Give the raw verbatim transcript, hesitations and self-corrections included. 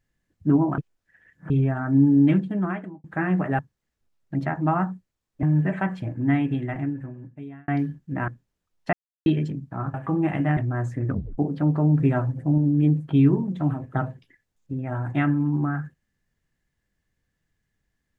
đúng không ạ? Thì uh, nếu như nói thì một cái gọi là chatbot đang rất phát triển nay thì là em dùng a i là ChatGPT, đó là công nghệ để mà sử dụng phụ trong công việc, trong nghiên cứu, trong học tập. Thì uh, em uh,